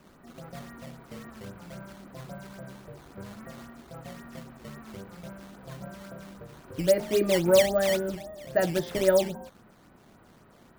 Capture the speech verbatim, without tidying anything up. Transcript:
They see me rolling, said the shield.